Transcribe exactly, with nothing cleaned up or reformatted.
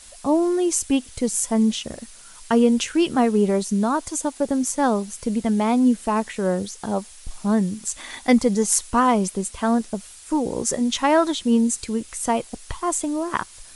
only speak to censure. I entreat my readers not to suffer themselves to be the manufacturers of puns, and to despise this talent of fools and childish means to excite a passing laugh.